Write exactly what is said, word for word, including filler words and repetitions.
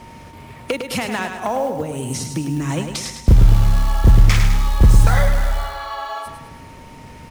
It cannot always be night.